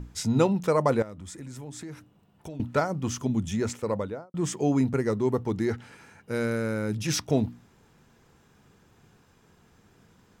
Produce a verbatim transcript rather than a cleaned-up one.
não trabalhados, eles vão ser contados como dias trabalhados ou o empregador vai poder é, descontar